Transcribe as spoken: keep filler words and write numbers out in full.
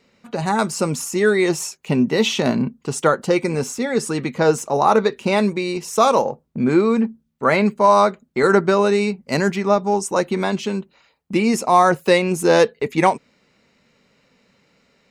To have some serious condition to start taking this seriously, because a lot of it can be subtle. Mood, brain fog, irritability, energy levels, like you mentioned. These are things that if you don't